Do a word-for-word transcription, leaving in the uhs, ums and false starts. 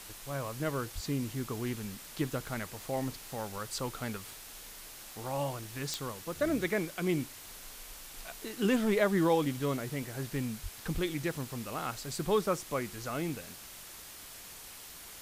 Like, wow, I've never seen Hugo Weaving give that kind of performance before, where it's so kind of raw and visceral. But then again, I mean, literally every role you've done, I think, has been completely different from the last. I suppose that's by design then.